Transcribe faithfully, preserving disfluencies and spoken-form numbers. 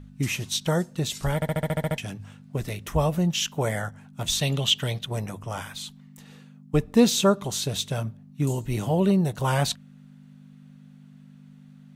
You should start this practice with a twelve inch square of single-strength window glass. With this circle system, you will be holding the glass